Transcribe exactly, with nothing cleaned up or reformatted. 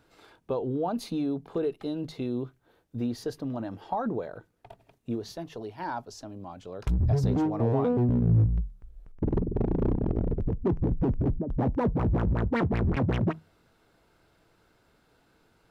But once you put it into the System one M hardware, you essentially have a semi-modular S H one oh one.